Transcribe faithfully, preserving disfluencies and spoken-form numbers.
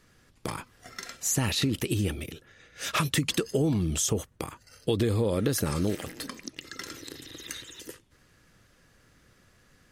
Särskilt Emil. Han tyckte om soppa och det hördes när han åt.